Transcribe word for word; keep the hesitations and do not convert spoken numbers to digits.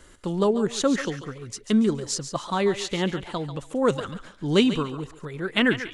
The lower social grades, emulous of the higher standard held before them, labor with greater energy.